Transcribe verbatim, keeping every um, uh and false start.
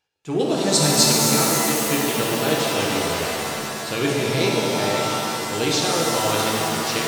Toowoomba has had some one hundred fifty dollars badge taken away, so if you're handball bag, police are advising you to check